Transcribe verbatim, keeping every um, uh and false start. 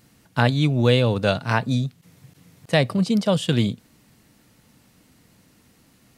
，R E 无 A O 的 R 一。在空间教室里，